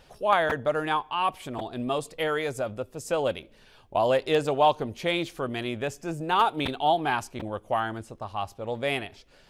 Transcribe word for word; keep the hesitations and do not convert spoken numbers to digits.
required but are now optional in most areas of the facility. While it is a welcome change for many, this does not mean all masking requirements at the hospital vanish.